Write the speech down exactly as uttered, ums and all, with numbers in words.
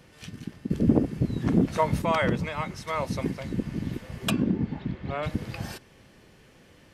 It's on fire, isn't it? I can smell something. No?